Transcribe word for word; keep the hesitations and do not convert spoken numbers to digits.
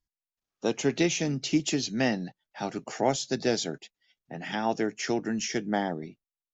The tradition teaches men how to cross the desert and how their children should marry.